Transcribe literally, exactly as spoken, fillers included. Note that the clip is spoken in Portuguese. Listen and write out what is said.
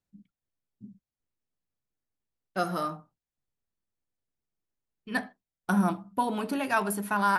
Aham. Na- Aham. Pô, muito legal você falar